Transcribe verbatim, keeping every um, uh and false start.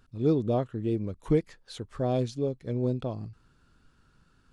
The little doctor gave him a quick, surprised look and went on.